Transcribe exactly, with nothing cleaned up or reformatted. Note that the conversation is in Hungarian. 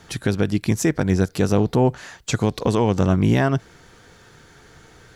Csak közben egyébként szépen nézett ki az autó, csak ott az oldala milyen,